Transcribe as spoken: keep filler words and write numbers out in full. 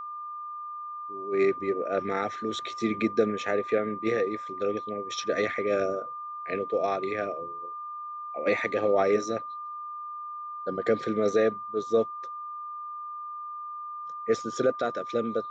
وبيبقى معاه فلوس كتير جدا مش عارف يعمل بيها ايه، في لدرجة ان هو بيشتري اي حاجة عينه تقع عليها، او او اي حاجة هو عايزها. لما كان في المزاد بالظبط. هي السلسلة بتاعت افلام